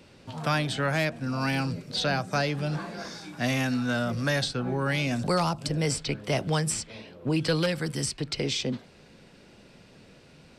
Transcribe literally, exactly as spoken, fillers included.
Things are happening around South Haven and the mess that we're in. We're optimistic that once we deliver this petition,